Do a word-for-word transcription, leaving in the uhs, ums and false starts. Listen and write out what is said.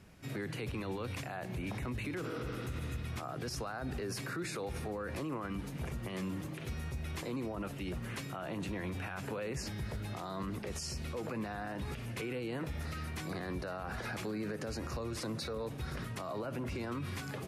We're taking a look at the computer lab. Uh, this lab is crucial for anyone in any one of the uh, engineering pathways. Um, it's open at eight a m and uh, I believe it doesn't close until uh, eleven p m